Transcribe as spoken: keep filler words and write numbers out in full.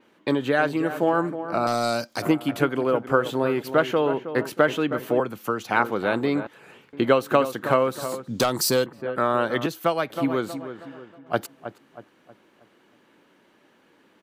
in a Jazz uniform. Uh, I think he took it a little personally, especially especially before the first half was ending. He goes coast to coast, dunks it. Uh, it just felt like he was. A, a, a,